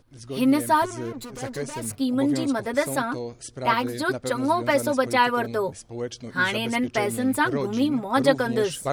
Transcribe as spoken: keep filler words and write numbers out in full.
हिन साल जुदा-जुदा स्कीमुनि जी मदद सां टैक्स जो चङो पैसो बचाए वरितो। हाणे इन्हनि पैसनि सां घुमी मौज कंदुसि।